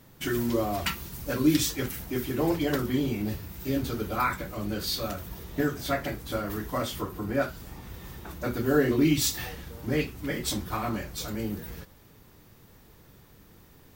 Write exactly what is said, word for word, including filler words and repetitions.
to uh, at least, if, if you don't intervene into the docket on this uh, here, second uh, request for permit, at the very least, make, make some comments. I mean,